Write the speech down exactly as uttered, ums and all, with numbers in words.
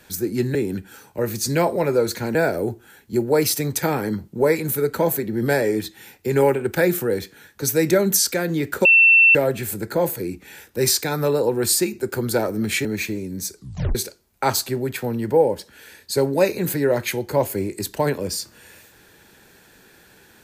that you need, or if it's not one of those kind of, no, you're wasting time waiting for the coffee to be made in order to pay for it, because they don't scan your cup charge you for the coffee. They scan the little receipt that comes out of the machine machines, just ask you which one you bought. So waiting for your actual coffee is pointless.